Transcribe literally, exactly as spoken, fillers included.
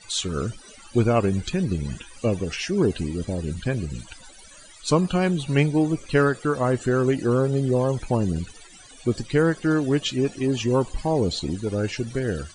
sir, without intending it, of a surety without intending it. Sometimes mingle the character I fairly earn in your employment with the character which it is your policy that I should bear.